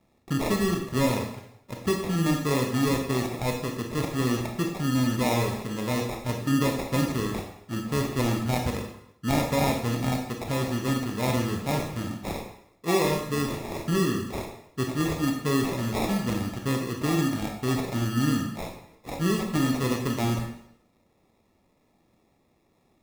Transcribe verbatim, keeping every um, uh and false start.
Consider drug. A fifteen-month-old U S A output appreciated fifteen million dollars from the likes of Index Ventures and First Round Capital. Not bad for an act of crazy venture out of your house plan. Or there's Smooth, which recently closed on the seed round to build a dating app based on a meme. Smooth claims that it combines